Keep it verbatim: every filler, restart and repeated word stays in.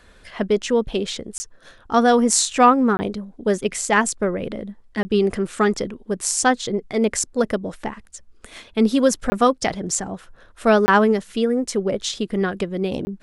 habitual patience, although his strong mind was exasperated at being confronted with such an inexplicable fact, and he was provoked at himself for allowing a feeling to which he could not give a name